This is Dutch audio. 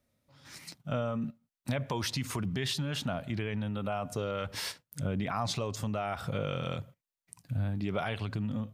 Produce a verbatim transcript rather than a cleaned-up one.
Um, hè, positief voor de business. Nou, iedereen inderdaad uh, uh, die aansloot vandaag... Uh, Uh, die hebben eigenlijk een,